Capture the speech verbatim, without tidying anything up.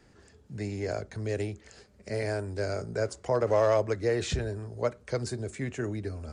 the uh, committee, and uh, that's part of our obligation, and what comes in the future, we don't know.